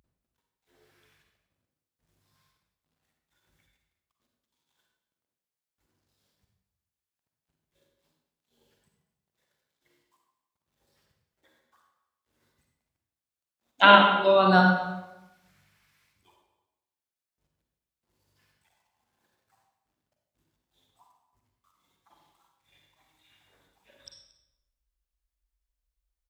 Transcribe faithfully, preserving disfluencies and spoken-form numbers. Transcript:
Ah, buona.